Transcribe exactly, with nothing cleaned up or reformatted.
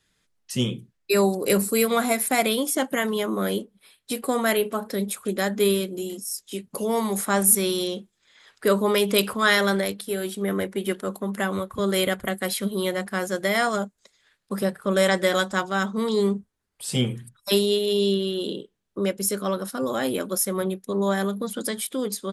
Sim. Eu, eu fui uma referência para minha mãe de como era importante cuidar deles, de como fazer. Porque eu comentei com ela, né, que hoje minha mãe pediu para eu comprar uma coleira para a cachorrinha da casa dela, porque a coleira dela tava ruim. Sim. Aí minha psicóloga falou: aí, ó, você manipulou ela com suas atitudes.